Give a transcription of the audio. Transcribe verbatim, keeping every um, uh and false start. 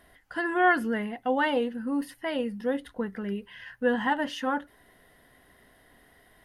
Conversely, a wave whose phase drifts quickly will have a short